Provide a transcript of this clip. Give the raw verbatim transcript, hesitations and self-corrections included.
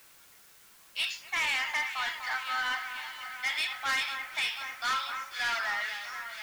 Each player has one double that defines takes long solo.